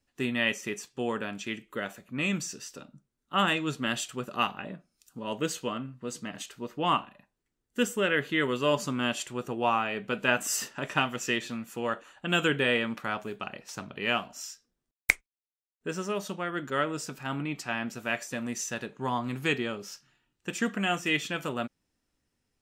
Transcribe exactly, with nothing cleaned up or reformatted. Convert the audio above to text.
the United States Board on Geographic Names system, I was matched with I, while this one was matched with Y. This letter here was also matched with a Y, but that's a conversation for another day and probably by somebody else. This is also why, regardless of how many times I've accidentally said it wrong in videos, the true pronunciation of the lemon